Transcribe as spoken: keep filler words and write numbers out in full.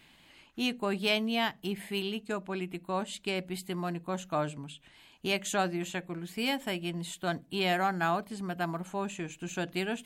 Η οικογένεια, οι φίλοι και ο πολιτικός και επιστημονικός κόσμος. Η εξόδιος ακολουθία θα γίνει στον Ιερό Ναό της Μεταμορφώσεως του Σωτήρος